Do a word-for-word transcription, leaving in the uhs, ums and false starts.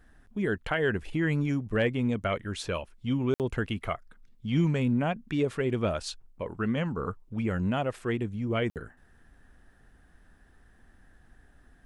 We are tired of hearing you bragging about yourself, you little turkey cock. You may not be afraid of us, but remember, we are not afraid of you either.